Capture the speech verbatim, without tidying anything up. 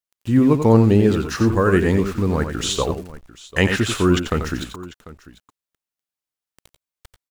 Do you look on me as a true-hearted Englishman like yourself, anxious for his country's